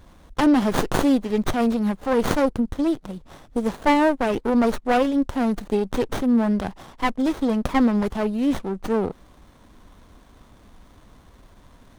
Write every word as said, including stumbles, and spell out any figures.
Emma had succeeded in changing her voice so completely that the far-away, almost wailing tones of the Egyptian wonder had little in common with her usual drawl.